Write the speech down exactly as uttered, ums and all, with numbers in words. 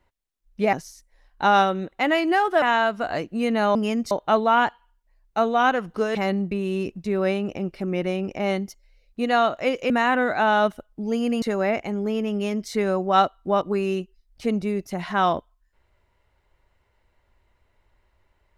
Yes. Um, and I know that I have, uh, you know, into a lot, a lot of good can be doing and committing. And, you know, it, it's a matter of leaning to it and leaning into what, what we can do to help.